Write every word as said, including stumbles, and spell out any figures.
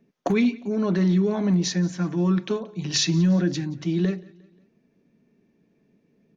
Qui uno degli uomini senza volto, il signore gentile